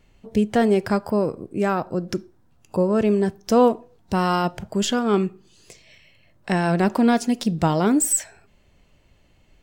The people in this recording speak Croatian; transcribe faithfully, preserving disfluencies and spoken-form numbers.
Pitanje kako ja odgovorim na to, pa pokušavam uh, onako naći neki balans